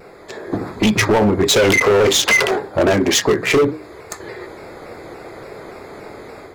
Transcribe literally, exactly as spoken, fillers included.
each one with its own price and own description.